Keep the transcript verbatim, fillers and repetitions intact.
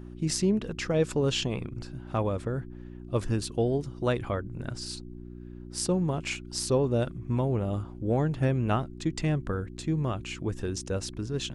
He seemed a trifle ashamed, however, of his old lightheartedness, so much so that Mona warned him not to tamper too much with his disposition.